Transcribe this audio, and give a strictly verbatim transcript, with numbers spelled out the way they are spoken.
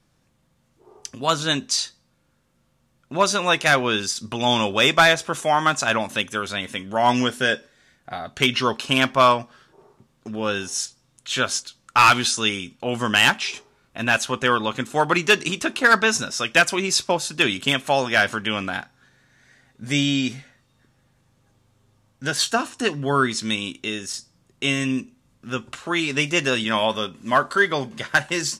wasn't wasn't like I was blown away by his performance. I don't think there was anything wrong with it. Uh, Pedro Campo was just obviously overmatched, and that's what they were looking for. But he did he took care of business. Like, that's what he's supposed to do. You can't fault a guy for doing that. The the stuff that worries me is in the pre they did the, you know all the Mark Kriegel got his